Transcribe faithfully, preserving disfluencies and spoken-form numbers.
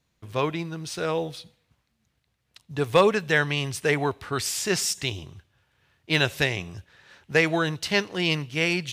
devoting themselves. Devoted there means they were persisting in a thing. They were intently engaged